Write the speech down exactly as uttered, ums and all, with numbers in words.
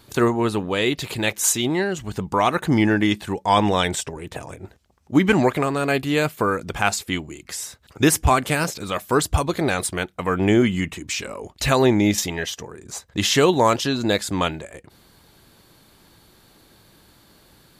there was a way to connect seniors with a broader community through online storytelling. We've been working on that idea for the past few weeks. This podcast is our first public announcement of our new YouTube show, Telling These Senior Stories. The show launches next Monday.